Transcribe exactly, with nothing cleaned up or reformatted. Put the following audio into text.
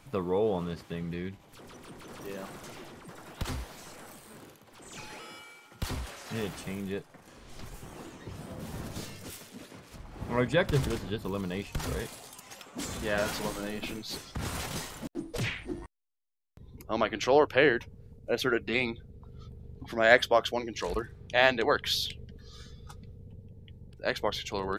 the roll on this thing, dude. Yeah. I need to change it. Our objective for this is just eliminations, right? Yeah, it's eliminations. Oh, my controller paired. I just heard a ding for my Xbox One controller, and it works. The Xbox controller works.